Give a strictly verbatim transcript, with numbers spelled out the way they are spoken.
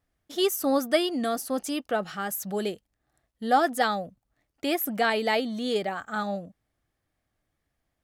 केही सोच्दै नसोची प्रभास बोले, ल जाऔँ, त्यस गाईलाई लिएर आऔँ।